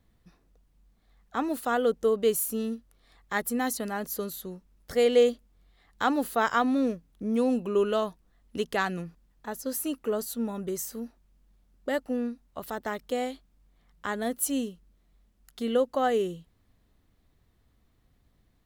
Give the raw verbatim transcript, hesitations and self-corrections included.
Amufa aloto besi ati national sonso trele amufa amu nyuglolo likanu asusi klosumo besu kpekun ofatake anati kilokoe